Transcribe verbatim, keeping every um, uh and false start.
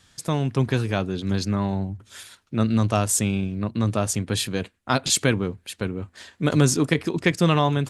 estão, estão carregadas, mas não não não está assim, não, não tá assim para chover. Ah, espero eu, espero eu. Ma- Mas, o que é que, o que é que tu normalmente